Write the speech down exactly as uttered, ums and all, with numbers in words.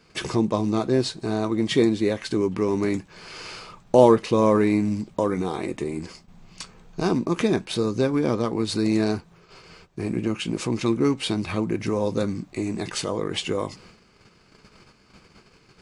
compound that is. Uh, we can change the X to a bromine, or a chlorine, or an iodine. Um, okay, so there we are. That was the, uh, the introduction to functional groups and how to draw them in Excel or ISDraw.